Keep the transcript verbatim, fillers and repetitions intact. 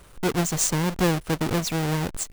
It was a sad day for the Israelites,